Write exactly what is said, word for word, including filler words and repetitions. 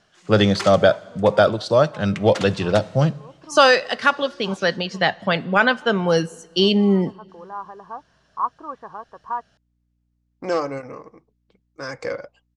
letting us know about what that looks like and what led you to that point? So a couple of things led me to that point. One of them was in... No, no, no. Nada que ver.